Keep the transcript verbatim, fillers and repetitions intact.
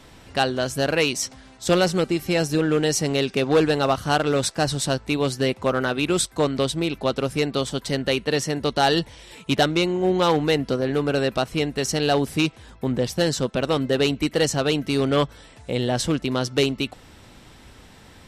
Caldas de Reis. Son las noticias de un lunes en el que vuelven a bajar los casos activos de coronavirus, con dos mil cuatrocientos ochenta y tres en total, y también un aumento del número de pacientes en la U C I, un descenso, perdón, de veintitrés a veintiuno en las últimas veinticuatro